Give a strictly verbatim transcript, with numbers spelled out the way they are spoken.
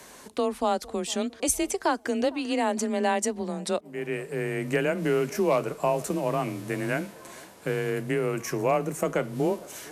Doktor Fuat Kurşun, estetik hakkında bilgilendirmelerde bulundu. Beri e, gelen bir ölçü vardır. Altın oran denilen e, bir ölçü vardır. Fakat bu